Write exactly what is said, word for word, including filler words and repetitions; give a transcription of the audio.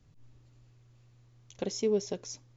красивый секс